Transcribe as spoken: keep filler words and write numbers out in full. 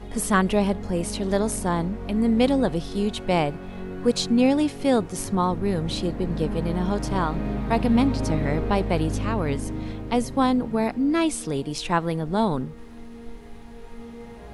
Cassandra had placed her little son in the middle of a huge bed, which nearly filled the small room she had been given in a hotel recommended to her by Betty Towers as one where nice ladies traveling alone